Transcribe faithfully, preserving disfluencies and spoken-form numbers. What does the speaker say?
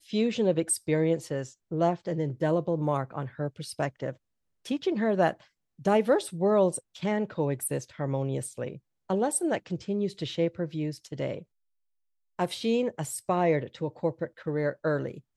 fusion of experiences left an indelible mark on her perspective, teaching her that diverse worlds can coexist harmoniously, a lesson that continues to shape her views today. Afshin aspired to a corporate career early,